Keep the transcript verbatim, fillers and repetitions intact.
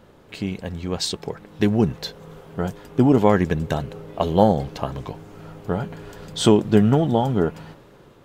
Turkey and U S support. They wouldn't, right? They would have already been done a long time ago, right? So they're no longer